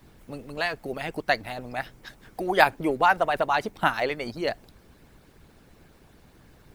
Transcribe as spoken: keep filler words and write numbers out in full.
มึงมึงแลกกูไม่ให้กูแต่งแทนมึงไหมกูอยากอยู่บ้านสบายๆชิบหายเลยเนี่ยเฮีย